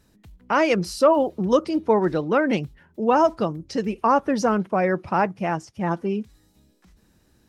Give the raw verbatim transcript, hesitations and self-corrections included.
I am so looking forward to learning. Welcome to the Authors on Fire podcast, Kathy.